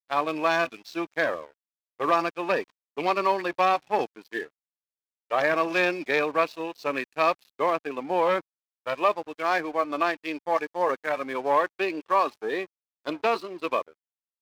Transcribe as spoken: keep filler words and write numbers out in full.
Alan Ladd and Sue Carroll, Veronica Lake, the one and only Bob Hope is here. Diana Lynn, Gail Russell, Sonny Tufts, Dorothy Lamour, that lovable guy who won the nineteen forty-four Academy Award, Bing Crosby, and dozens of others.